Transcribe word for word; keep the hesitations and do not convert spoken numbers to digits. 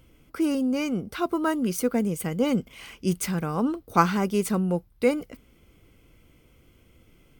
크에 있는 터브먼 미술관에서는 이처럼 과학이 접목된